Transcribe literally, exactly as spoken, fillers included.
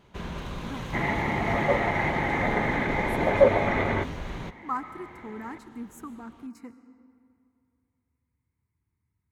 માત્ર થોડા જ દિવસો બાકી છે.